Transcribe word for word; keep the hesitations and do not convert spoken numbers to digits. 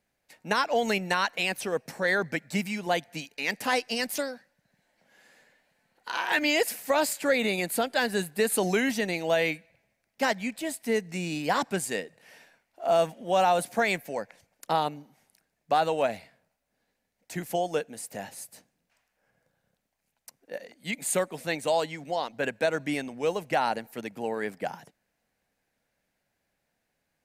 not only not answer a prayer, but give you like the anti-answer. I mean, it's frustrating and sometimes it's disillusioning. Like, God, you just did the opposite of what I was praying for. Um, by the way, twofold litmus test. You can circle things all you want, but it better be in the will of God and for the glory of God.